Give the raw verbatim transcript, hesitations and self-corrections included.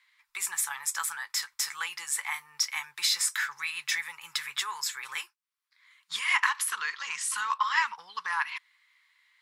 business owners, doesn't it, to, to leaders and ambitious career-driven individuals, really? Yeah, absolutely. So I am all about